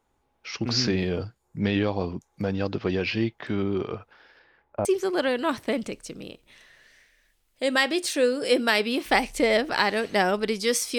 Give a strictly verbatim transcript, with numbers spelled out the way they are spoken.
Je trouve que Mhm. c'est euh, une meilleure euh, manière de voyager que... euh, ah, Seems a little inauthentic to me. It might be true, it might be effective, I don't know, but it just feels